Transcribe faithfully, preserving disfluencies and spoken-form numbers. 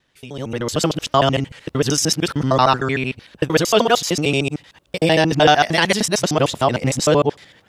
There was so much fun, and there was this camaraderie, there was so much singing, and uh, and I just this was so much fun, and so